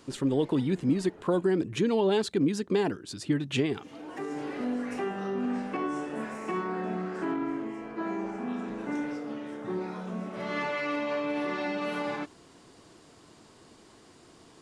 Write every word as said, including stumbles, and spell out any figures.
From the local youth music program at Juneau, Alaska, Music Matters is here to jam.